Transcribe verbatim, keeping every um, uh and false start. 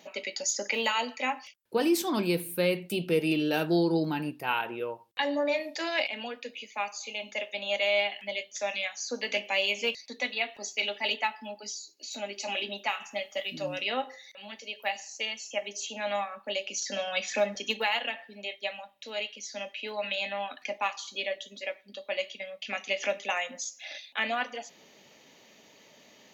piuttosto che l'altra. Quali sono gli effetti per il lavoro umanitario? Al momento è molto più facile intervenire nelle zone a sud del paese, tuttavia queste località comunque sono diciamo limitate nel territorio, mm. molte di queste si avvicinano a quelle che sono i fronti di guerra, quindi abbiamo attori che sono più o meno capaci di raggiungere appunto quelle che vengono chiamate le front lines. A nord